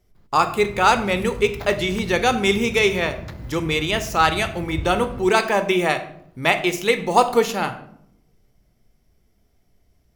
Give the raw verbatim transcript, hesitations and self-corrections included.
ਆਖਿਰਕਾਰ ਮੈਨੂੰ ਇੱਕ ਅਜਿਹੀ ਜਗ੍ਹਾ ਮਿਲ ਹੀ ਗਈ ਹੈ ਜੋ ਮੇਰੀਆਂ ਸਾਰੀਆਂ ਉਮੀਦਾਂ ਨੂੰ ਪੂਰਾ ਕਰਦੀ ਹੈ। ਮੈਂ ਇਸ ਲਈ ਬਹੁਤ ਖੁਸ਼ ਹਾਂ।